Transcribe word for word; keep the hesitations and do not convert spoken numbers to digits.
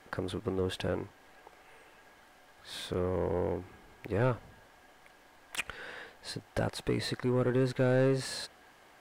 comes with Windows ten. So yeah, so that's basically what it is, guys.